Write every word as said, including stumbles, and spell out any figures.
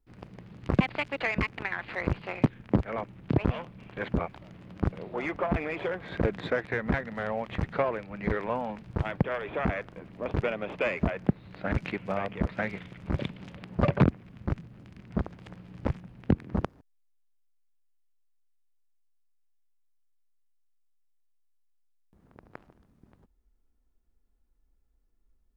Pep Secretary McNamara for you, sir. Hello. Ready? Yes, Bob. Uh, were you calling me, sir? Said Secretary McNamara wants you to call him when you're alone. I'm terribly sorry. It, it must have been a mistake. I'd... Thank you, Bob. Thank you. Thank you.